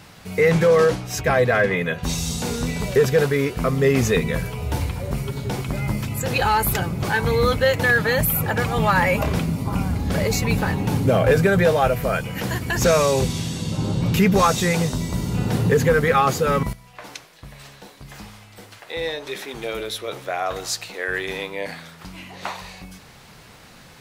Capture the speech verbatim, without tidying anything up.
indoor skydiving. It's gonna be amazing. It's gonna be awesome. I'm a little bit nervous. I don't know why, but it should be fun. No, it's gonna be a lot of fun. So keep watching. It's gonna be awesome. And if you notice what Val is carrying,